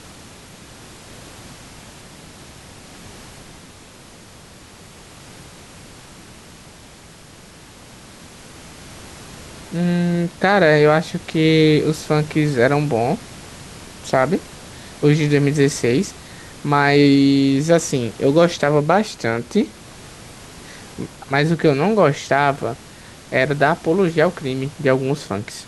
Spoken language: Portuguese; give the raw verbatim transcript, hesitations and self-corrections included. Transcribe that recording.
Hum, cara, eu acho que os funks eram bons, sabe? Os de dois mil e dezesseis. Mas, assim, eu gostava bastante. Mas o que eu não gostava era da apologia ao crime de alguns funks.